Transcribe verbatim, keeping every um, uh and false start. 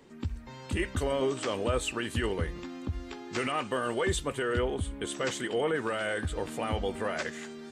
Keep closed unless refueling. Do not burn waste materials, especially oily rags or flammable trash.